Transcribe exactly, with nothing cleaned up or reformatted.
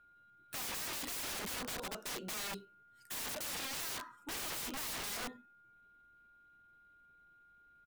ปกติดี